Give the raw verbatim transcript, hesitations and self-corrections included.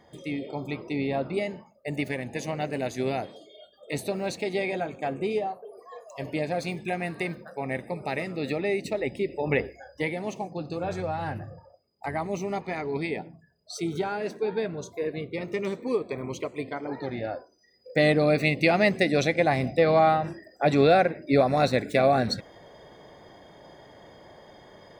conflictividad bien en diferentes zonas de la ciudad. Esto no es que llegue la alcaldía, empieza simplemente a imponer comparendos. Yo le he dicho al equipo, hombre, lleguemos con cultura ciudadana, hagamos una pedagogía. Si ya después vemos que definitivamente no se pudo, tenemos que aplicar la autoridad. Pero definitivamente yo sé que la gente va a ayudar y vamos a hacer que avance.